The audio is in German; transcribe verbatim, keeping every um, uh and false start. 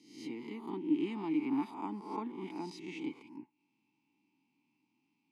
Zelte konnten ehemalige Nachbarn voll und ganz bestätigen.